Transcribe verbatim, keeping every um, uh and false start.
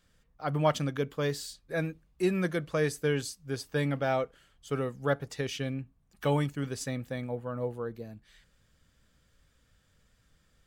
I've been watching The Good Place, and in The Good Place, there's this thing about sort of repetition, going through the same thing over and over again.